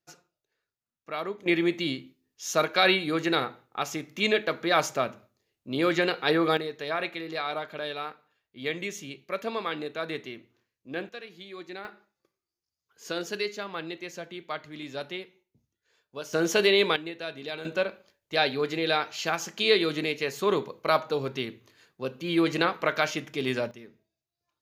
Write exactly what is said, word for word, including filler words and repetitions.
प्रारूप निर्मिती, सरकारी योजना असे तीन टप्पे असतात. नियोजन आयोगाने तयार केलेल्या आराखड्याला एन डी सी प्रथम मान्यता देते. नंतर ही योजना संसदेच्या मान्यतेसाठी पाठविली जाते व संसदेने मान्यता दिल्यानंतर त्या योजनेला शासकीय योजनेचे स्वरूप प्राप्त होते व ती योजना प्रकाशित केली जाते.